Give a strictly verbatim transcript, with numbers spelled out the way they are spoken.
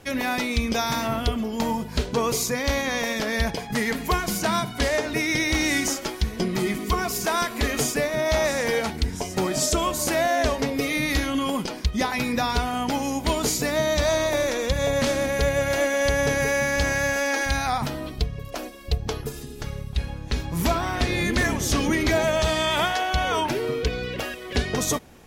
eu ainda amo você. Me faça feliz, me faça crescer, pois sou seu menino e ainda amo você. Vai, meu swingão, eu sou